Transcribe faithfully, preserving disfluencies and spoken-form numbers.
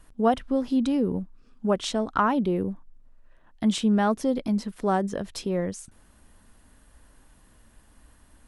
What will he do? What shall I do?" And she melted into floods of tears.